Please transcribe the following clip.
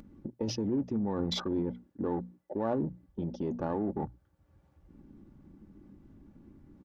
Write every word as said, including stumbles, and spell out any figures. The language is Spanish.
Es el último en subir, lo cual inquieta a Hugo.